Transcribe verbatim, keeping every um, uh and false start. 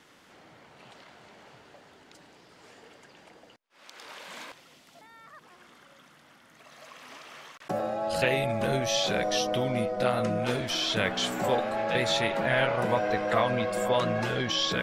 Geen neusseks, doe niet aan neusseks. Fuck P C R, want ik hou niet van neusseks.